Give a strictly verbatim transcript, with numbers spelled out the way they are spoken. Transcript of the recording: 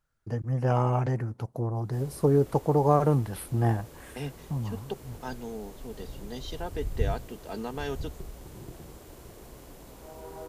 で見られるところで、そういうところがあるんですね。え、うん、ちょっと、あの、そうですね、調べて、あと、あ、名前をちょっと